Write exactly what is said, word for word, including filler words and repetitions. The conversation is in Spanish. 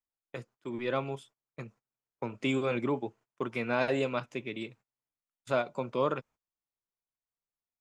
estuviéramos en- contigo en el grupo, porque nadie más te quería. O sea, con todo